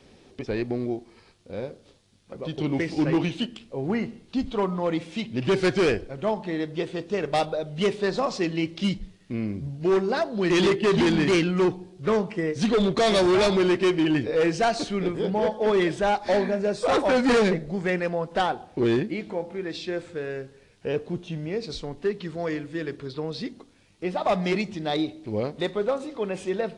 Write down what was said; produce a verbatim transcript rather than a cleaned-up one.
Ça y est, bongo. Hein? Titre honorifique. Oui, titre honorifique. Les bienfaiteurs. Donc, les bienfaiteurs. Bah, bienfaisant, c'est l'équi. Bola de l'eau. Donc, ça soulèvement ou ça organisation gouvernementale, oui. Y compris les chefs euh, euh, coutumiers, ce sont eux qui vont élever les présidents Zik. Et ça va mériter naïe. Ouais. Les présidents Zik, on s'élève